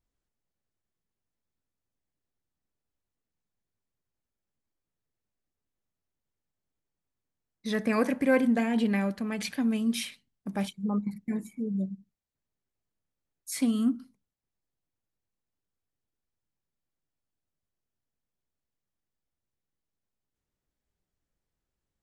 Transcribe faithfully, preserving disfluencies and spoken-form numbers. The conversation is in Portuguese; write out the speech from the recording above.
Já tem outra prioridade, né? Automaticamente, a partir do momento que tem um filho. Sim,